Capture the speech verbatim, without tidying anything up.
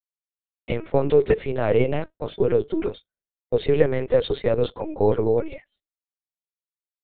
en fondos de fina arena o suelos duros, posiblemente asociados con gorgonias.